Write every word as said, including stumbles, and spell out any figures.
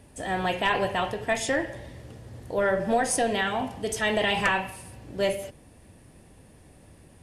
um, like that without the pressure, or more so now, the time that I have with